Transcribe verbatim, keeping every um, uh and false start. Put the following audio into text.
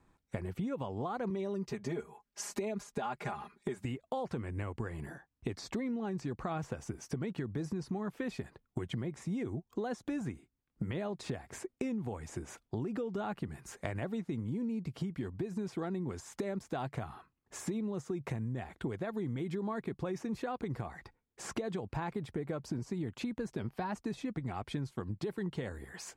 And if you have a lot of mailing to do, Stamps dot com is the ultimate no-brainer. It streamlines your processes to make your business more efficient, which makes you less busy. Mail checks, invoices, legal documents, and everything you need to keep your business running with Stamps dot com. Seamlessly connect with every major marketplace and shopping cart. Schedule package pickups and see your cheapest and fastest shipping options from different carriers.